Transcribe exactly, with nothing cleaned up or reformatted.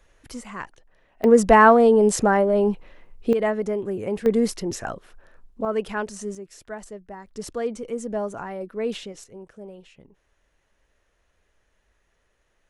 his hat and was bowing and smiling. He had evidently introduced himself, while the Countess's expressive back displayed to Isabel's eye a gracious inclination.